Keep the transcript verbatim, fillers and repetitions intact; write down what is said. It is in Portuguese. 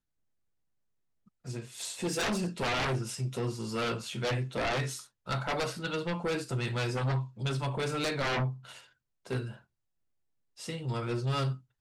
Se fizer os rituais, assim, todos os anos, se tiver rituais, acaba sendo a mesma coisa também, mas é uma mesma coisa legal. Entendeu? Sim, uma vez no ano.